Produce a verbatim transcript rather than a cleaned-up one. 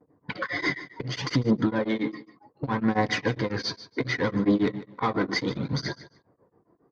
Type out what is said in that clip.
Each team played one match against each of the other teams.